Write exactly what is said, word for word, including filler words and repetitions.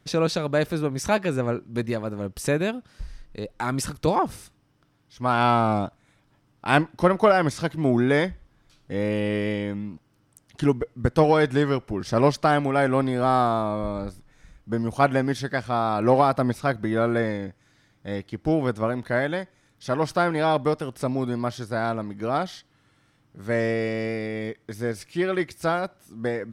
שלוש ארבע אפס במשחק הזה, אבל בדיעבד, אבל בסדר. היה משחק טורף. שמע, קודם כל היה משחק מעולה, כאילו בתור אוהד ליברפול, שלוש שתיים אולי לא נראה, במיוחד למי שככה לא ראה את המשחק בגלל כיפור ודברים כאלה, שלוש שתיים נראה הרבה יותר צמוד ממה שזה היה על המגרש, וזה הזכיר לי קצת,